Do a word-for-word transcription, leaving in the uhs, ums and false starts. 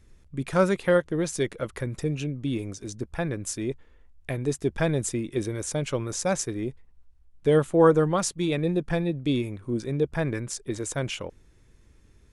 Because a characteristic of contingent beings is dependency, and this dependency is an essential necessity, therefore there must be an independent being whose independence is essential.